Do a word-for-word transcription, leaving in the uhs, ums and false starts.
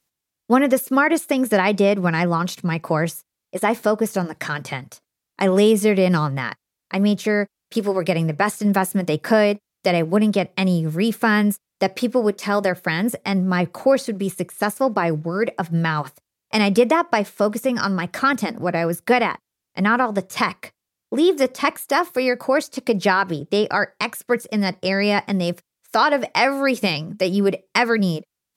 One of the smartest things that I did when I launched my course is I focused on the content. I lasered in on that. I made sure people were getting the best investment they could, that I wouldn't get any refunds, that people would tell their friends, and my course would be successful by word of mouth. And I did that by focusing on my content, what I was good at, and not all the tech. Leave the tech stuff for your course to Kajabi. They are experts in that area, and they've thought of everything that you would ever need.